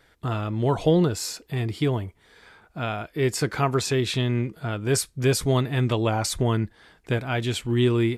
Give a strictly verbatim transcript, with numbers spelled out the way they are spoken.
uh, more wholeness and healing. Uh, it's a conversation, uh, this this one and the last one, that I just really